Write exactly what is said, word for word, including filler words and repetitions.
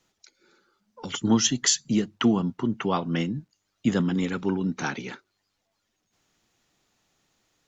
Els músics hi actuen puntualment i de manera voluntària.